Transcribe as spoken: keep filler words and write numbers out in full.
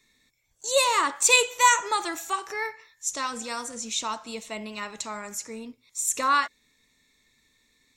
Yeah, take that, motherfucker! Styles yells as he shot the offending avatar on screen. Scott